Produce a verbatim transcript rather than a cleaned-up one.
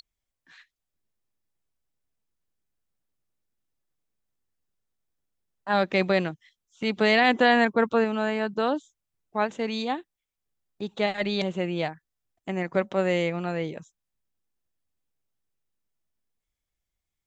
Ah, ok, bueno. Si pudieran entrar en el cuerpo de uno de ellos dos, ¿cuál sería y qué haría ese día en el cuerpo de uno de ellos?